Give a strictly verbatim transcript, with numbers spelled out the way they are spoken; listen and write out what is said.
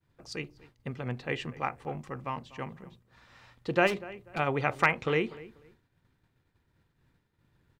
implementation platform for advanced geometries. Today, uh, we have Frank Lee.